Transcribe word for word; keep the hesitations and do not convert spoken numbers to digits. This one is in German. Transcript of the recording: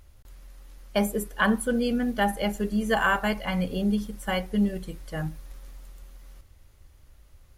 Es ist anzunehmen, dass er für diese Arbeit eine ähnliche Zeit benötigte.